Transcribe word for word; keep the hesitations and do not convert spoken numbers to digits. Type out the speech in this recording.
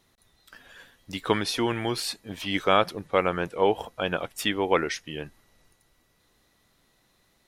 Die Kommission muss, wie Rat und Parlament auch, eine aktive Rolle spielen.